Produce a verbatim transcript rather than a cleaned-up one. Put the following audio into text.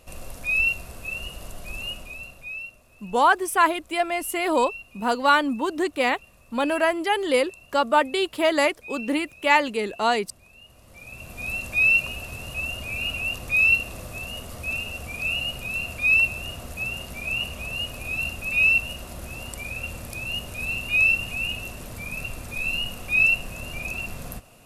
बौद्ध साहित्यमे सेहो भगवान बुद्धकेँ मनोरञ्जन लेल कबड्डी खेलैत उद्धृत कयल गेल अछि।